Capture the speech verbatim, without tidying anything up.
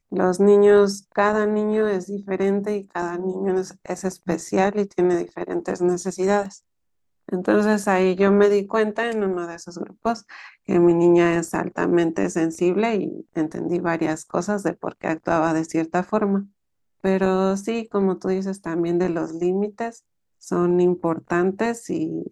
Los niños, cada niño es diferente y cada niño es, es especial y tiene diferentes necesidades. Entonces ahí yo me di cuenta en uno de esos grupos que mi niña es altamente sensible y entendí varias cosas de por qué actuaba de cierta forma. Pero sí, como tú dices, también de los límites son importantes y